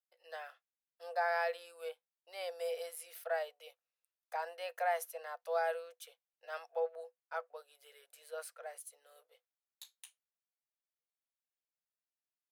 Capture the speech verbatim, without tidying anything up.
na ngagharị iwe na-eme ezi Fraịde ka Ndị Kraịst na-atụgharị uche na mkpọgbu a kpọgidere Jizọs Kraịst n'obe.